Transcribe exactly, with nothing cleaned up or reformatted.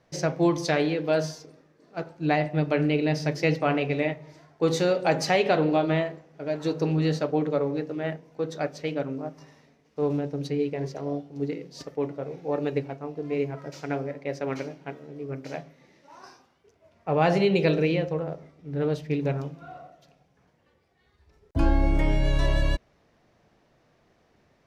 Support चाहिए बस life में बढ़ने के लिए, सक्सेस पाने के लिए। कुछ अच्छा ही करूँगा मैं, अगर जो तुम मुझे सपोर्ट करोगे तो मैं कुछ अच्छा ही करूँगा। तो मैं तुमसे यही कहना चाहूँगा कि मुझे सपोर्ट करो और मैं दिखाता हूँ कि मेरे यहाँ पर खाना वगैरह कैसा बन रहा है। खाना नहीं बन रहा है, आवाज़ नहीं निकल रही है, थोड़ा नर्वस फील कर रहा हूँ।